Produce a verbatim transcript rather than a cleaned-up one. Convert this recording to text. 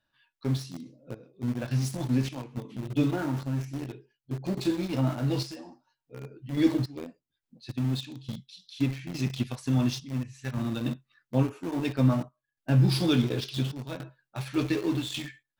comme si, euh, au niveau de la résistance, nous étions avec nos, nos deux mains en train d'essayer de, de contenir un, un océan euh, du mieux qu'on pouvait. C'est une notion qui, qui, qui épuise et qui est forcément légitime et nécessaire à un moment donné. Dans le flot, on est comme un, un bouchon de liège qui se trouverait à flotter au-dessus